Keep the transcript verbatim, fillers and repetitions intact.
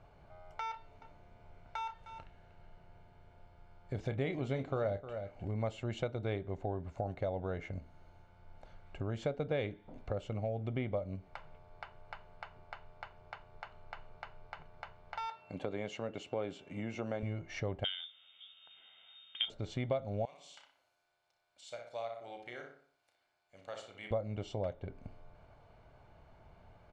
If the date was incorrect, we must reset the date before we perform calibration. To reset the date, press and hold the B button until the instrument displays user menu show time. Press the C button once, set clock will appear, and press the B button to select it.